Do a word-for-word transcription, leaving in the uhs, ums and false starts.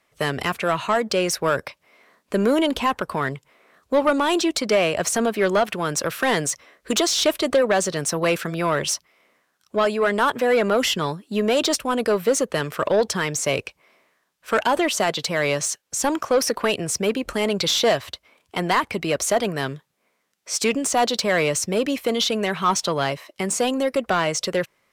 them after a hard day's work. The moon in Capricorn will remind you today of some of your loved ones or friends who just shifted their residence away from yours. While you are not very emotional, you may just want to go visit them for old time's sake. For other Sagittarius, some close acquaintance may be planning to shift, and that could be upsetting them. Student Sagittarius may be finishing their hostel life and saying their goodbyes to their